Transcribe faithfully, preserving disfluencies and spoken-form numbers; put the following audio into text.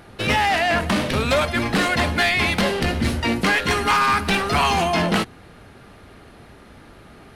Yeah, looking pretty, baby, when you rock and roll.